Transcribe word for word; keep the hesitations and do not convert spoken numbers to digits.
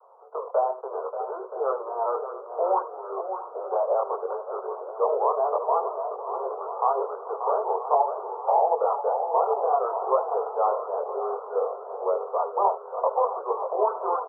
the fact that a fiduciary matter for you in that affirmation that you don't run out of money in retirement. So Glenn will talk to you all about that. money matters U S A dot net is the website. Well, of course, it goes for your